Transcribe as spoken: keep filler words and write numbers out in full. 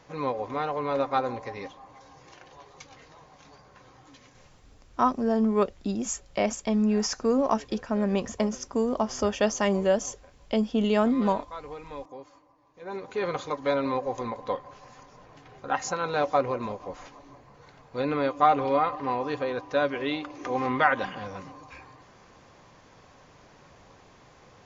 الموقوف، ما نقول ماذا قال ابن كثير. Auckland Road East, S M U School of Economics and School of Social Sciences, and Helion Mall. قال هو الموقوف. إذن كيف نخلط بين الموقوف والمقطوع؟ الأحسن أن لا يقال هو الموقوف، وإنما يقال هو ما أضيف إلى التابعي ومن بعده أيضا.